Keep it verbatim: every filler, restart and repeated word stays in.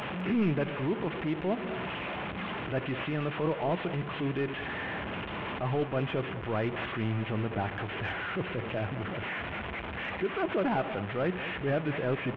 that group of people that you see on the photo also included a whole bunch of bright screens on the back of the, of the camera. Because that's what happens, right? We have this L C